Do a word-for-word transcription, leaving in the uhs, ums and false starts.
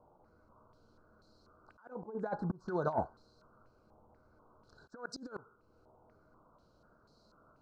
I don't believe that to be true at all. So it's either